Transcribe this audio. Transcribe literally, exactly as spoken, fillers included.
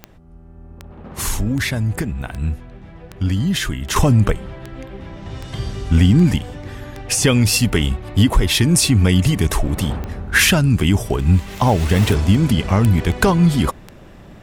扶山艮南，离水川北。邻里，湘西北一块神奇美丽的土地，山为魂，傲然着邻里儿女的刚毅